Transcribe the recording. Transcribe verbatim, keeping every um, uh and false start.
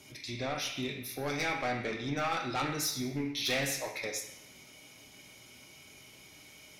Mitglieder spielten vorher beim Berliner Landesjugend-Jazz-Orchester.